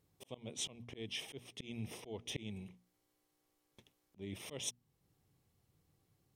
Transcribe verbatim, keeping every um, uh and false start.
It's on page fifteen fourteen. The first